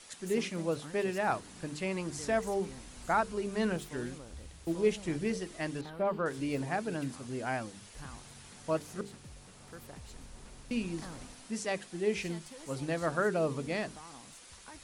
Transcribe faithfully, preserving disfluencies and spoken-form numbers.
expedition was fitted out, containing several godly ministers who wished to visit and discover the inhabitants of the island. But through these, this expedition was never heard of again.